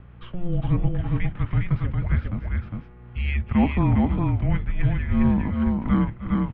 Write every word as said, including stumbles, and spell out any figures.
Lo que ahorita se puede hacer y trabajan todo el día.